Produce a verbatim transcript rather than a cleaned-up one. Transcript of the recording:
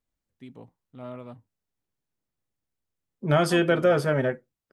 tipo, la verdad. No, sí es Aunque, verdad, o sea, mira,